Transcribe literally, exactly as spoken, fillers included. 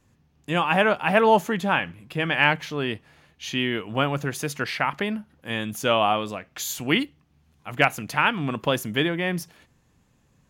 you know, I had a, I had a little free time. Kim actually, she went with her sister shopping. And so I was like, sweet, I've got some time. I'm going to play some video games.